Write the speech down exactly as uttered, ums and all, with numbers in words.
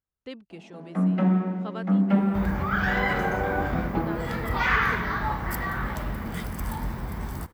طب کے شعبے سے خواتین کے حقوق